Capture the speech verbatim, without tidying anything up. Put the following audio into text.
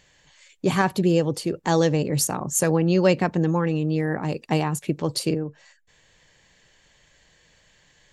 you have to be able to elevate yourself. So when you wake up in the morning and you're, I, I ask people to